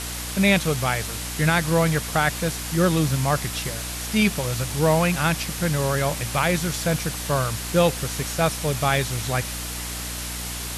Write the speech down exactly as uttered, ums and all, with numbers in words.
Financial advisor. You're not growing your practice, you're losing market share. Stifel is a growing, entrepreneurial, advisor-centric firm built for successful advisors like